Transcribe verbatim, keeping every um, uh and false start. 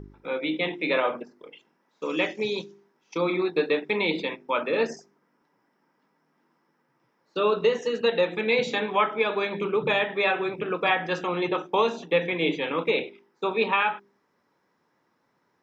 uh, we can figure out this question. So let me show you the definition for this. So this is the definition. What we are going to look at, we are going to look at just only the first definition. Okay, so we have